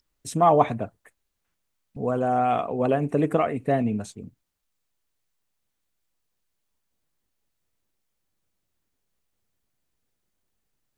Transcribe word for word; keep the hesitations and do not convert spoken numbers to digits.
تسمعه وحدك، ولا ولا انت ليك رأي تاني مثلا؟